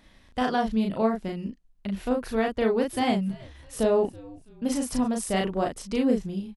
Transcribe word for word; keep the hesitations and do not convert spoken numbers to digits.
That left me an orphan, and folks were at their wits' end, so Missus Thomas said what to do with me.